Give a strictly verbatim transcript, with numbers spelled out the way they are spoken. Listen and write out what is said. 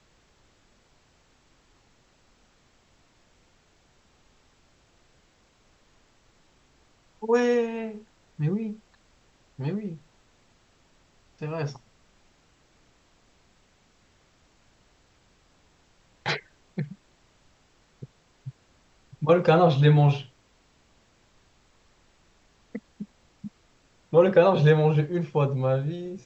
Ouais, mais oui, mais oui, c'est vrai ça. Moi, le canard, je les mange. Moi, le canard, je l'ai mangé une fois de ma vie.